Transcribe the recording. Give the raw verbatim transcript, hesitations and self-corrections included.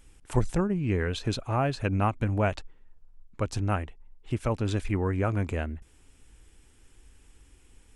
For thirty years his eyes had not been wet, but tonight he felt as if he were young again.